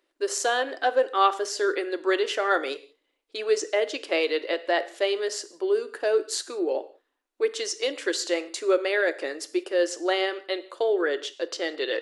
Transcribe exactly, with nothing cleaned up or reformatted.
The son of an officer in the British Army, he was educated at that famous Blue Coat School, which is interesting to Americans because Lamb and Coleridge attended it.